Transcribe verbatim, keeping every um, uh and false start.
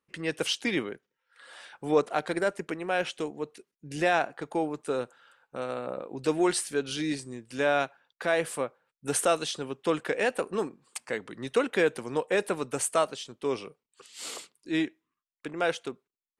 это вштыривает. Вот. А когда ты понимаешь, что вот для какого-то э, удовольствия от жизни, для кайфа достаточно вот только этого, ну, как бы не только этого, но этого достаточно тоже. И понимаешь, что